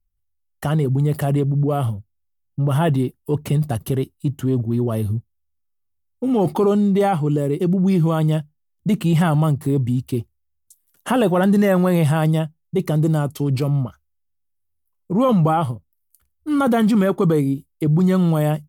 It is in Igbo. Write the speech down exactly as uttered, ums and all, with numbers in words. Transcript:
ka a na-egbunyekarị egbugbu ahụ mgbe ha dị oke ntakịrị ịtụ egwu ịwa ihu. Ụmụ okoro ndị ahụ lere egbugbu ihu anya dịka ihe àmà nke obi ike. Ha lekwara ndị na-enweghị ha anya dịka ndị na-atụ ụjọ mma. Ruo mgbe ahụ, nna Danjuma ekwebeghị egbunye nwa ya